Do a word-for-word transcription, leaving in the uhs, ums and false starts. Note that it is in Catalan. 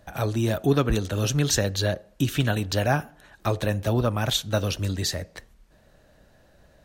el dia u d'abril de dos mil setze i finalitzarà el trenta-u de març de dos mil disset.